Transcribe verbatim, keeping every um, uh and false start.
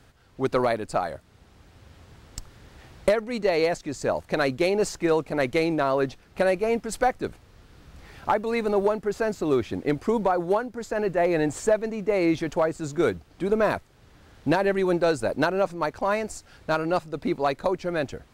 with the right attire. Every day ask yourself, can I gain a skill, can I gain knowledge, can I gain perspective? I believe in the one percent solution. Improve by one percent a day, and in seventy days you're twice as good. Do the math. Not everyone does that. Not enough of my clients, not enough of the people I coach or mentor.